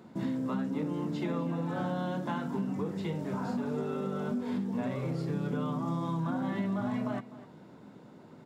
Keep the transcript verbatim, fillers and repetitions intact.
Và những chiều mưa ta cùng bước trên đường xưa, ngày xưa đó mãi mãi bay.